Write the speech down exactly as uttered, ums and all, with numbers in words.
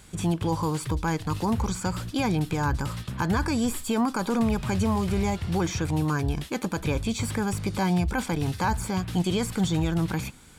Эти неплохо выступают на конкурсах и олимпиадах. Однако есть темы, которым необходимо уделять больше внимания. Это патриотическое воспитание, профориентация, интерес к инженерным профессиям.